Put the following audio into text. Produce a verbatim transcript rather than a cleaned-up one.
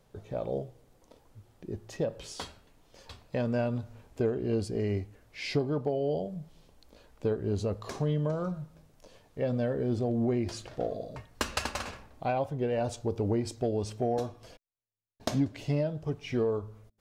the kettle. It tips. And then there is a sugar bowl, there is a creamer, and there is a waste bowl. I often get asked what the waste bowl is for. You can put your